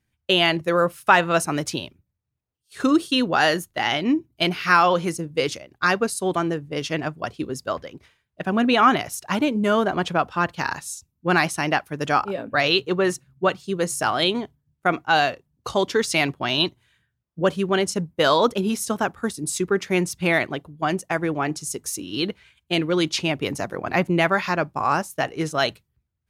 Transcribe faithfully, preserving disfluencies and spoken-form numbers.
and there were five of us on the team. Who he was then and how his vision, I was sold on the vision of what he was building. If I'm going to be honest, I didn't know that much about podcasts when I signed up for the job, yeah. right? It was what he was selling from a culture standpoint, what he wanted to build. And he's still that person, super transparent, like wants everyone to succeed and really champions everyone. I've never had a boss that is like,